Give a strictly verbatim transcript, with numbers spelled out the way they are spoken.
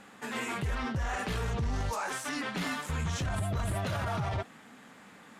Легенда вернулась, и битвы час настал.